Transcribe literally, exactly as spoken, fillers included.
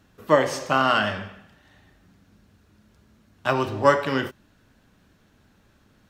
First time I was working with